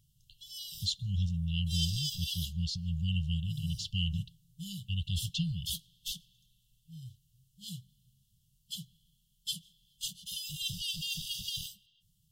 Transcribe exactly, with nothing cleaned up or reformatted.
The school has a library, which was recently renovated and expanded, and a cafeteria.